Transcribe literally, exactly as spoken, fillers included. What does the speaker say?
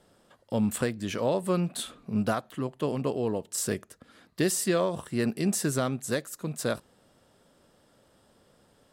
Am Freitagabend, und das liegt er unter Urlaubszeit. Dieses Jahr gehen insgesamt sechs Konzerte